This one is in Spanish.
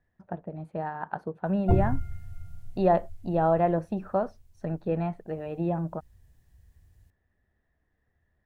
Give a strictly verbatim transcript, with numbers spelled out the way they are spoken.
pertenece a, a su familia y, a, y ahora los hijos son quienes deberían